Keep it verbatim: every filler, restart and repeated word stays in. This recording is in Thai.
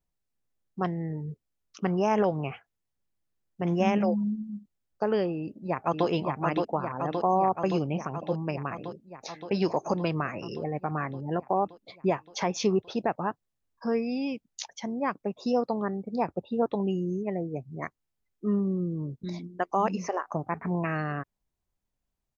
มันมันแย่ลงไงมันอืแย่ลงมก็เลยอยากเอาตัวเองออกมาดีกว่าแล้วก็ไปอยู่ในสังคมใหม่ๆไปอยู่กับคนใหม่ๆอะไรประมาณนี้แล้วก็อยากใช้ชีวิตที่แบบว่าเฮ้ยฉันอยากไปเที่ยวตรงนั้นฉันอยากไปเที่ยวตรงนี้อะไรอย่างเงี้ยอืมอืแล้วก็อิสมระของการทำงาน